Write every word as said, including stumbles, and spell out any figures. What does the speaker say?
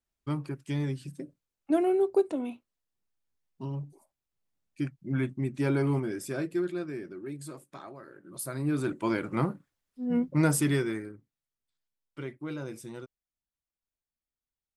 ¿Qué, qué dijiste? No, no, no, cuéntame. Oh, que le- mi tía luego me decía, hay que ver la de The Rings of Power, Los Anillos del Poder, ¿no? Ujú. Una serie de precuela del Señor